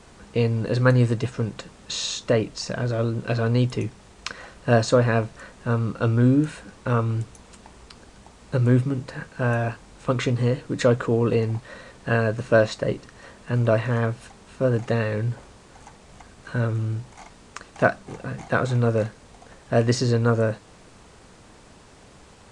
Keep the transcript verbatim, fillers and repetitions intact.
in as many of the different states as I, as I need to. Uh, so I have um, a move, um, a movement uh, function here, which I call in uh, the first state, and I have further down um, that uh, that was another. Uh, this is another